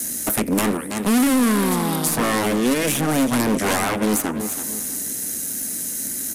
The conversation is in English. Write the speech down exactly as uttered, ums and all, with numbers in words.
memory. Mm. So usually when I'm driving,